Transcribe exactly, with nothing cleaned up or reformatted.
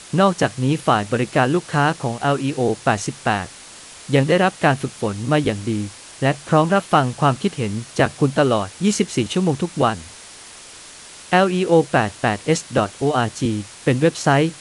นอกจากนี้ฝ่ายบริการลูกค้าของ แอล อี โอ แปดสิบแปดยังได้รับการฝึกฝนมาอย่างดีและพร้อมรับฟังความคิดเห็นจากคุณตลอดยี่สิบสี่ชั่วโมงทุกวัน แอล อี โอ แปดสิบแปด เอส ดอท โอ อาร์ จี เป็นเว็บไซต์